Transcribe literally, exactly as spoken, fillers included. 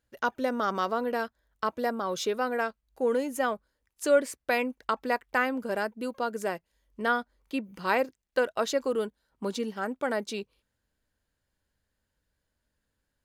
आपल्या मामा वांगडा, आपल्या मावशे वांगडा कोणूय जावं चड स्पेंड आपल्याक टायम घरांत दिवपाक जाय ना की भायर तर अशें करून म्हजी ल्हानपणाची